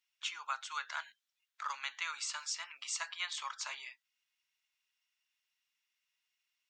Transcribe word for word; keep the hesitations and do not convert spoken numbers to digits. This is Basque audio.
Bertsio batzuetan, Prometeo izan zen gizakien sortzaile.